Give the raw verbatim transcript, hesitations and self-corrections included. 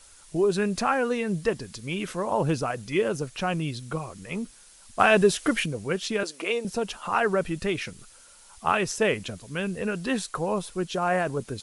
who was entirely indebted to me for all his ideas of Chinese gardening, by a description of which he has gained such high reputation. I say, gentlemen, in a discourse which I had with this